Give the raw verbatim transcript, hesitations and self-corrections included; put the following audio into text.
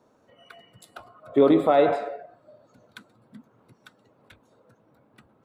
purified